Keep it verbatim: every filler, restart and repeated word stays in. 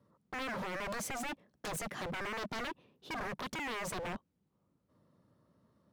মোৰ ভয় লাগিছে যে আজি খাবলৈ নাপালে সি ভোকতে মৰি যাব।